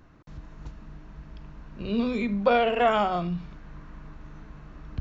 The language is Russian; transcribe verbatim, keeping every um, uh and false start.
ну и баран